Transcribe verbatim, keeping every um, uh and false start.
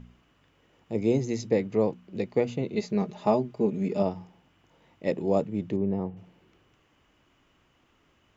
Against this backdrop, the question is not how good we are at what we do now.